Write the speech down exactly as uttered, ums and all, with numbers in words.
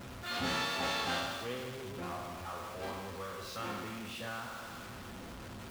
Way out in California where the sunbeams shine.